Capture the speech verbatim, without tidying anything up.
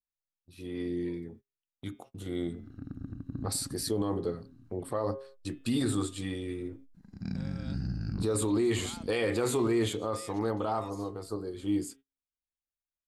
de, de, de- nossa, esqueci o nome da, como que fala? De pisos, de, É, de azulejos. É, de azulejo, azulejo. Nossa, não azulejo, lembrava o nome isso. azulejo, isso.